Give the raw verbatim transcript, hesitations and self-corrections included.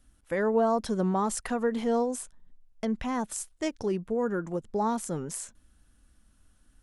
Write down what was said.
Farewell to the moss-covered hills and paths thickly bordered with blossoms.